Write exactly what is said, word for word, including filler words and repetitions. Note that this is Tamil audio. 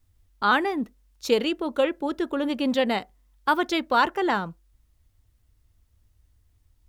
ஆனந்த், செர்ரி பூக்கள் பூத்துக் குலுங்குகின்றன. அவற்றைப் பார்க்கலாம்.